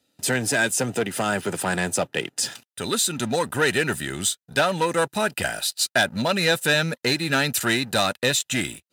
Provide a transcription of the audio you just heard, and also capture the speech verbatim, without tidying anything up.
Turns at seven thirty-five with a finance update. To listen to more great interviews, download our podcasts at money f m eight nine three dot s g.